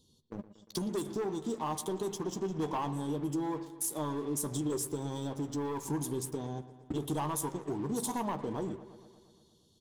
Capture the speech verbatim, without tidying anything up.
तुम देखते होगे कि आजकल के छोटे-छोटे जो दुकान है या फिर जो स अ, सब्जी बेचते हैं या फिर जो फ्रूट्स बेचते हैं, जो किराना शॉप है, वो लोग भी अच्छा कमाते हैं भाई।